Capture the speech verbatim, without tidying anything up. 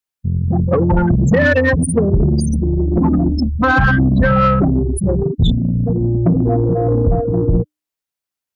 I wanted it so to find your touch.